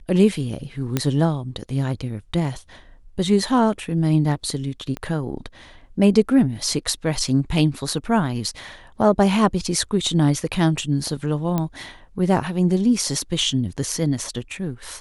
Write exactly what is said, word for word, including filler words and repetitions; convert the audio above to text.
Olivier, who was alarmed at the idea of death, but whose heart remained absolutely cold, made a grimace expressing painful surprise, while by habit he scrutinized the countenance of Laurent without having the least suspicion of the sinister truth.